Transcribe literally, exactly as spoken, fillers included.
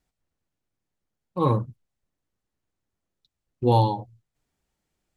嗯，我